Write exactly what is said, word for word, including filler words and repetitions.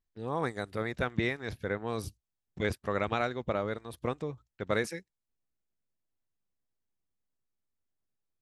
No, me encantó a mí también. Esperemos pues programar algo para vernos pronto, ¿te parece?